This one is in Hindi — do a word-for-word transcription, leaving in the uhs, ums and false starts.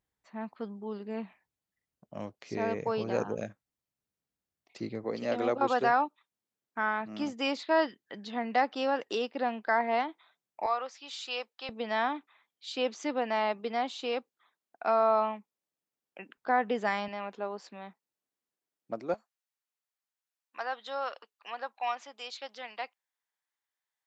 अच्छा, खुद भूल गए। ओके, चलो कोई हो ना। जाता है। ठीक है, कोई नहीं, ठीक है, मेरे अगला को आप पूछ लो। बताओ। हाँ, हम्म। किस देश का झंडा केवल एक रंग का है और उसकी शेप के बिना, शेप से बना है, बिना शेप आ, का डिजाइन है, मतलब उसमें। मतलब। मतलब जो, मतलब कौन से देश का झंडा